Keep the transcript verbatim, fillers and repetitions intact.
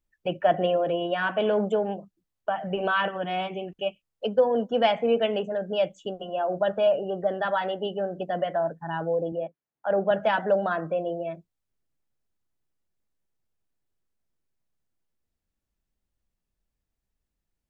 दिक्कत नहीं हो रही यहाँ पे। लोग जो ब- बीमार हो रहे हैं जिनके, एक तो उनकी वैसे भी कंडीशन उतनी अच्छी नहीं है, ऊपर से ये गंदा पानी पी के उनकी तबीयत और खराब हो रही है। और ऊपर से आप लोग मानते नहीं है।